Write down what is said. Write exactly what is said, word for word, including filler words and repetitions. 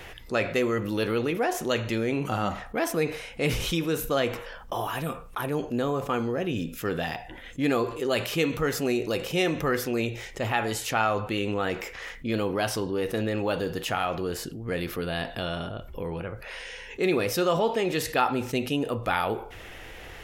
Like they were literally wrestling, like doing uh-huh. wrestling. And he was like, oh, I don't, I don't know if I'm ready for that. You know, like him personally, like him personally to have his child being like, you know, wrestled with, and then whether the child was ready for that uh, or whatever. Anyway, so the whole thing just got me thinking about